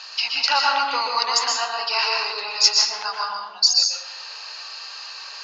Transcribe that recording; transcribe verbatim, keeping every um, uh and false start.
که می‌توانید به عنوان سند نگه دارید روی رسیدن زمان مناسب.